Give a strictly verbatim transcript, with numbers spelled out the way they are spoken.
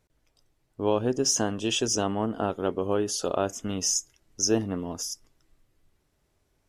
واحد سنجش زمان عقربه‌های ساعت نیست، ذهن ماست.